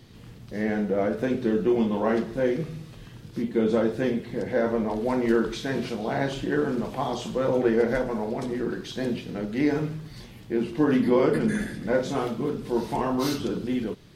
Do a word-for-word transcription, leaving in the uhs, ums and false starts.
And uh, I think they're doing the right thing, because I think having a one-year extension last year and the possibility of having a one-year extension again is pretty good, and that's not good for farmers that need a